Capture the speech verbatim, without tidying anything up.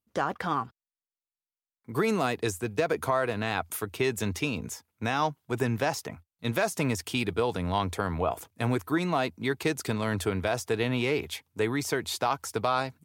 dot com. Greenlight is the debit card and app for kids and teens. Now, with investing. Investing is key to building long-term wealth. And with Greenlight, your kids can learn to invest at any age. They research stocks to buy,